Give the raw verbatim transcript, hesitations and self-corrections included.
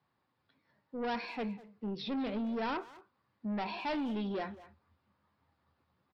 واحد الجمعية محلية.